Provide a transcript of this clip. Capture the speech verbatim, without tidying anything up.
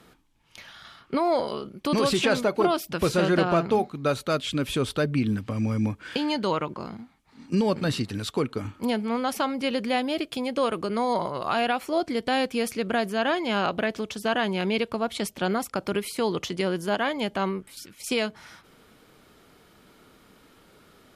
Ну, тут, ну, сейчас такой пассажиропоток, да. Достаточно все стабильно, по-моему. И недорого. Ну, относительно. Сколько? Нет, ну, на самом деле для Америки недорого. Но Аэрофлот летает, если брать заранее, а брать лучше заранее. Америка вообще страна, с которой все лучше делать заранее. Там все...